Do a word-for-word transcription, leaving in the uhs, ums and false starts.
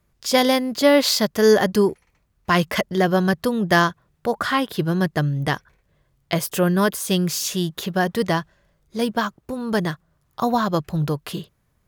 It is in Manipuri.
ꯆꯦꯂꯦꯟꯖꯔ ꯁꯇꯜ ꯑꯗꯨ ꯄꯥꯏꯈꯠꯂꯕ ꯃꯇꯨꯡꯗ ꯄꯣꯈꯥꯏꯈꯤꯕ ꯃꯇꯝꯗ ꯑꯦꯁꯇ꯭ꯔꯣꯅꯣꯠꯁꯤꯡ ꯁꯤꯈꯤꯕ ꯑꯗꯨꯗ ꯂꯩꯕꯥꯛ ꯄꯨꯝꯕꯅ ꯑꯋꯥꯕ ꯐꯣꯡꯗꯣꯛꯈꯤ ꯫